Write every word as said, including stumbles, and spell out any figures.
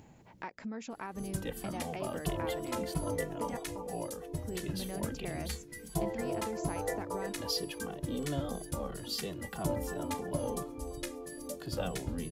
at Commercial Avenue Different and at Aberg Avenue. The or includes Monona Terrace and three other sites that run. Message my email or say in the comments down below, because I will read